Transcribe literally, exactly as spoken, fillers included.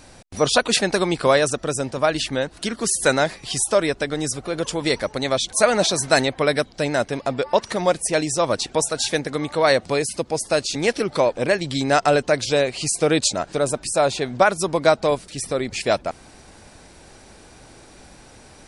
W Orszaku Świętego Mikołaja zaprezentowaliśmy w kilku scenach historię tego niezwykłego człowieka, ponieważ całe nasze zadanie polega tutaj na tym, aby odkomercjalizować postać Świętego Mikołaja, bo jest to postać nie tylko religijna, ale także historyczna, która zapisała się bardzo bogato w historii świata.